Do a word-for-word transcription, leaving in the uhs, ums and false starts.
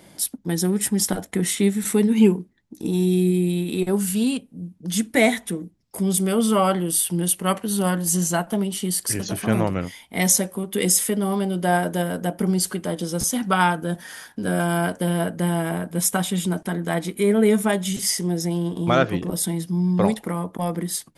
mas o último estado que eu estive foi no Rio. E eu vi de perto, com os meus olhos, meus próprios olhos, exatamente isso que você está Esse falando. fenômeno. Essa, cultu- esse fenômeno da, da, da promiscuidade exacerbada, da, da- da- das taxas de natalidade elevadíssimas em, em Maravilha. populações muito Pronto. pro- pobres.